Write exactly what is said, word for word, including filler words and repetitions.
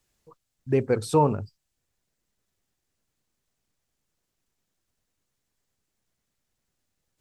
de personas.